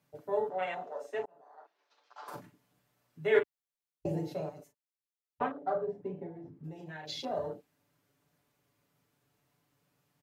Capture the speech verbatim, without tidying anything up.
program or seminar, there is a chance one of the speakers may not show.